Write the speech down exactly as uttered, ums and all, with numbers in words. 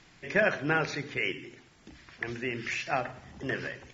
כך נעשה כלי. הם זה עם פשט נבלי.